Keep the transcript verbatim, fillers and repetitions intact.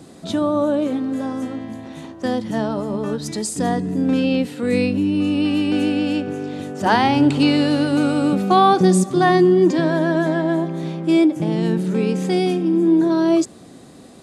Joy and love that helps to set me free. Thank you for the splendor in everything I see.